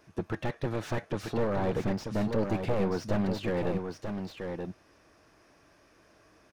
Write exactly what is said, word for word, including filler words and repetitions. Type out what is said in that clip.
The protective effect of fluoride against dental decay was demonstrated.